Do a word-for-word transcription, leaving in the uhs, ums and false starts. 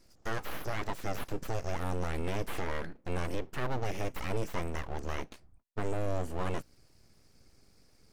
outside of his completely online nature, and that he probably hates anything that would, like, remove one of